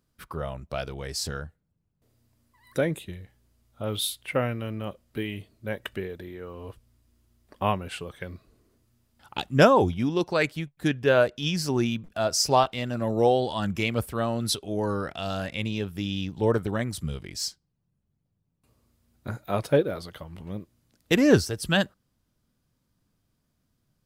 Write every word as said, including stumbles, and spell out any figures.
You've grown, by the way, sir. Thank you. I was trying to not be neckbeardy or Amish looking. Uh, no, you look like you could uh, easily uh, slot in in a role on Game of Thrones or uh, any of the Lord of the Rings movies. I'll take that as a compliment. It is. It's meant.